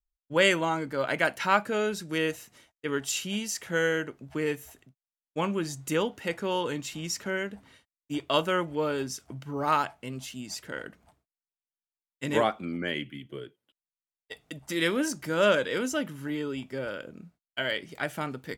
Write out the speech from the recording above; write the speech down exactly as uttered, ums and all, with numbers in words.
way long ago. I got tacos with, they were cheese curd with, one was dill pickle and cheese curd. The other was brat and cheese curd. And brat it, maybe, but... It, dude, it was good. It was, like, really good. All right, I found the pic.